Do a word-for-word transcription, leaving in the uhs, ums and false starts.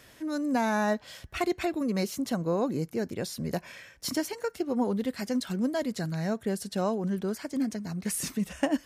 젊은 날 팔이팔공님의 신청곡 예 띄워드렸습니다. 진짜 생각해보면 오늘이 가장 젊은 날이잖아요. 그래서 저 오늘도 사진 한 장 남겼습니다.